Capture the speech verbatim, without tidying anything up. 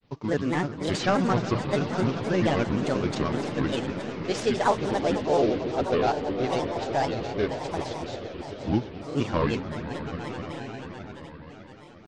This is ultimately all of the right of living Australian.